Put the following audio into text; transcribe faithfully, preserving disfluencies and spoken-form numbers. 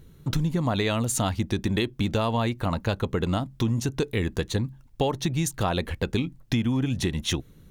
ആധുനിക മലയാള സാഹിത്യത്തിന്റെ പിതാവായി കണക്കാക്കപ്പെടുന്ന തുഞ്ചത്ത് എഴുത്തച്ഛൻ പോർച്ചുഗീസ് കാലഘട്ടത്തിൽ തിരൂരിൽ ജനിച്ചു.